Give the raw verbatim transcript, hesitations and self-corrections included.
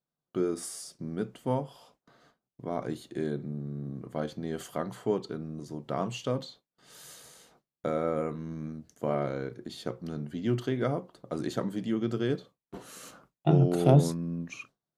bis Mittwoch war ich in, war ich Nähe Frankfurt in so Darmstadt, ähm, weil ich habe einen Videodreh gehabt. Also ich habe ein Video gedreht Ah, krass. und